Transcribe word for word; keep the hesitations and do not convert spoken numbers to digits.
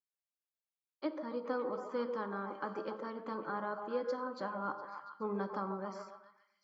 އެތަރިތައް އޮއްސޭތަނާއި އަދި އެތަރިތައް އަރާ ފިޔަޖަހަ ޖަހާ ހުންނަތަންވެސް